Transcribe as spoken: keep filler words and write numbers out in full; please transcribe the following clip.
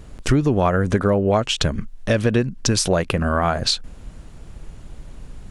Through the water, the girl watched him, evident dislike in her eyes.